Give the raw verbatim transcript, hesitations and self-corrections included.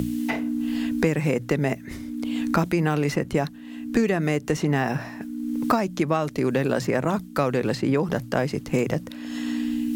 perheettemme kapinalliset ja pyydämme, että sinä kaikki valtiudellasi ja rakkaudellasi johdattaisit heidät